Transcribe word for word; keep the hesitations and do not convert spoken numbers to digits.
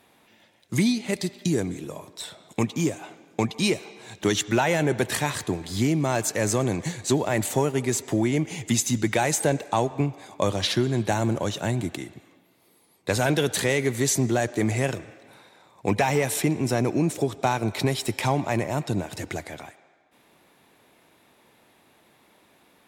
Wie hättet ihr, Milord, und ihr, und ihr, durch bleierne Betrachtung jemals ersonnen, so ein feuriges Poem, wie's die begeisternd Augen eurer schönen Damen euch eingegeben? Das andere träge Wissen bleibt dem Herrn, und daher finden seine unfruchtbaren Knechte kaum eine Ernte nach der Plackerei.